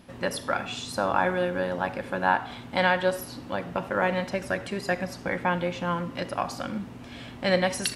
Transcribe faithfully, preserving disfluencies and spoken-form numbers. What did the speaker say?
this brush, so I really really like it for that. And I just like buff it right in. It takes like two seconds to put your foundation on. It's awesome. And the next is